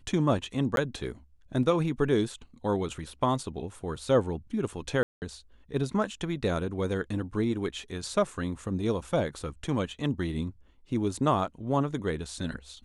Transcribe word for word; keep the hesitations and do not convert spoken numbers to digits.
too much inbred to, and though he produced, or was responsible for several beautiful terriers, it is much to be doubted whether in a breed which is suffering from the ill effects of too much inbreeding he was not one of the greatest sinners.